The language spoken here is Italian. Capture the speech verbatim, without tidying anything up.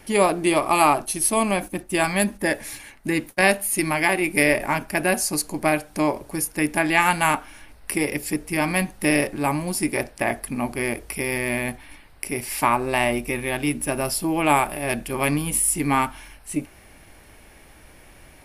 Io, oddio, allora, ci sono effettivamente dei pezzi, magari che anche adesso ho scoperto questa italiana che effettivamente la musica è techno, che, che- che fa lei, che realizza da sola, è giovanissima, si